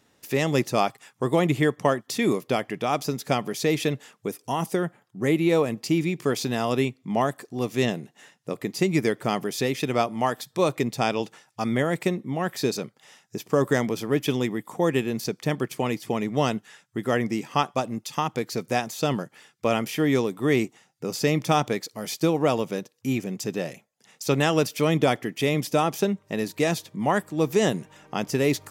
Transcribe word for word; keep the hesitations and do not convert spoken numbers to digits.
Family Talk. We're going to hear part two of Doctor Dobson's conversation with author, radio, and T V personality Mark Levin. They'll continue their conversation about Mark's book entitled American Marxism. This program was originally recorded in September twenty twenty-one regarding the hot-button topics of that summer, but I'm sure you'll agree those same topics are still relevant even today. So now let's join Doctor James Dobson and his guest Mark Levin on today's